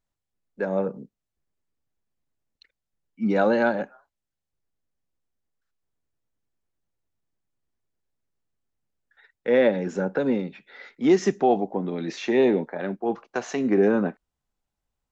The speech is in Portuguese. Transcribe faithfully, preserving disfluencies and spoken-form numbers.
Ela, e ela é. É, exatamente. E esse povo, quando eles chegam, cara, é um povo que tá sem grana.